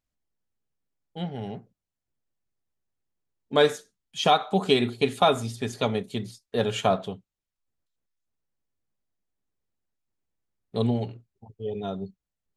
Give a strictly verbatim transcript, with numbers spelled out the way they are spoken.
Uhum. Mas chato por quê? O que que ele fazia especificamente que ele era chato? Eu não, não via nada.